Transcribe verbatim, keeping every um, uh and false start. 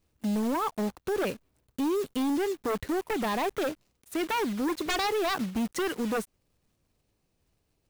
ᱱᱚᱣᱟ ᱚᱠᱛᱚ ᱨᱮ ᱤᱧ ᱤᱧᱨᱮᱱ ᱯᱟᱹᱴᱷᱩᱣᱟᱹ ᱠᱚ ᱫᱟᱨᱟᱭᱛᱮ ᱥᱮᱫᱟᱭ ᱵᱩᱡᱽ ᱵᱟᱲᱟᱭ ᱨᱮᱭᱟᱜ ᱵᱤᱪᱟᱹᱨ ᱩᱫᱟᱹᱥ